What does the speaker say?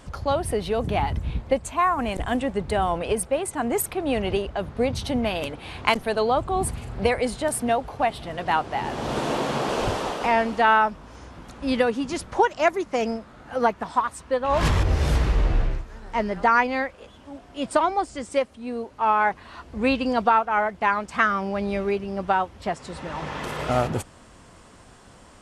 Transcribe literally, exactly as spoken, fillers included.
Close as you'll get. The town in Under the Dome is based on this community of Bridgeton, Maine. And for the locals, there is just no question about that. And, uh, you know, he just put everything, like the hospital and the diner. It's almost as if you are reading about our downtown when you're reading about Chester's Mill. Uh, the